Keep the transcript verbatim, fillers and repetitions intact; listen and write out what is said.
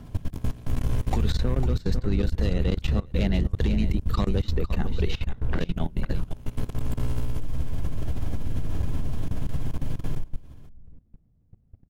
Cursó los estudios de Derecho en el Trinity College de Cambridge, Reino Unido.